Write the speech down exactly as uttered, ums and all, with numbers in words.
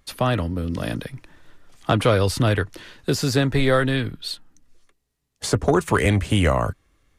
final moon landing. I'm Giles Snyder. This is N P R News. Support for N P R